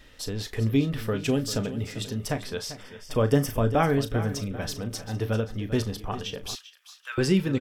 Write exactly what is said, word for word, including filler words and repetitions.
convened for a joint summit in Houston, Texas, to identify barriers preventing investment and develop new business partnerships. There was even the